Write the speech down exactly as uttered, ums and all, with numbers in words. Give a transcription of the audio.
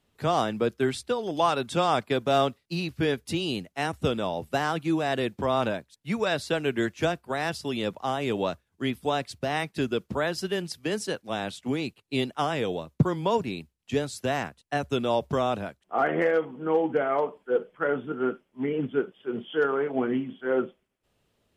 con, but there's still a lot of talk about E fifteen, ethanol, value-added products. U S Senator Chuck Grassley of Iowa reflects back to the president's visit last week in Iowa, promoting just that, ethanol product. I have no doubt that President means it sincerely when he says